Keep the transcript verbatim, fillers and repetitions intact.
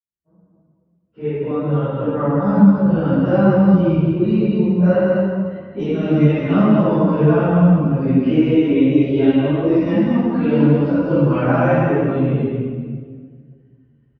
que cuando nosotros programamos, nos levantamos y fuimos, tal, y nos decían, no, como que vamos, no sé qué, y decían, unos decían, no, que vamos a tomar algo, que,